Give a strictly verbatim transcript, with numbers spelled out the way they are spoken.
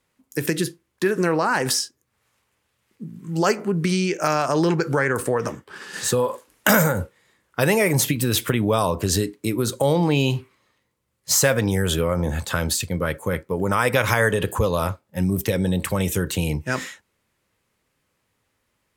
if they just did it in their lives, light would be uh, a little bit brighter for them. So I think I can speak to this pretty well because it, it was only seven years ago. I mean, that time's ticking by quick, but when I got hired at Aquila and moved to Edmonton in twenty thirteen, yep.